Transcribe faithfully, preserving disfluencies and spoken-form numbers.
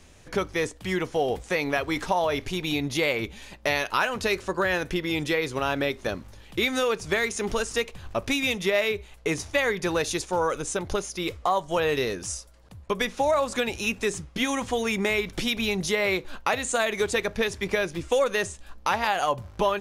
cook this beautiful thing that we call a P B and J, and I don't take for granted the P B and Js when I make them. Even though it's very simplistic, a P B and J is very delicious for the simplicity of what it is. But before I was going to eat this beautifully made P B and J, I decided to go take a piss because before this, I had a bunch